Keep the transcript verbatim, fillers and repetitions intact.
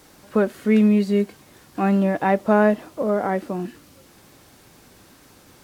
put free music on your iPod or iPhone.